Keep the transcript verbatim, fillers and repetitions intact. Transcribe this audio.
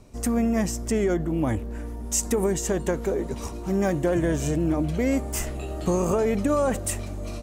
двенадцатый мая двадцать надо на бит пройдет.